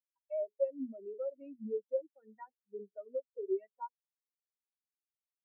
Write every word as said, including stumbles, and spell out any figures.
Airtel मनीवर मी mutual फंडात गुंतवणूक करू का?